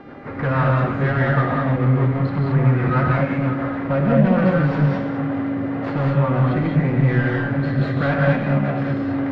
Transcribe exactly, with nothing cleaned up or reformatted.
God, very hard to move completely right. But I did notice some uh, chicken here, some scratching.